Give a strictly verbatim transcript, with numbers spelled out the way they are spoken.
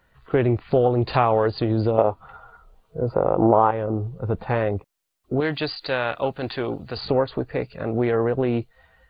creating falling towers. You use a, as a lion, as a tank. We're just uh, open to the source we pick, and we are really